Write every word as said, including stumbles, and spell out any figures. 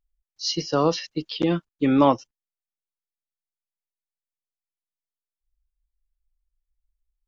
Si teɣzef-ik yemmeɣ.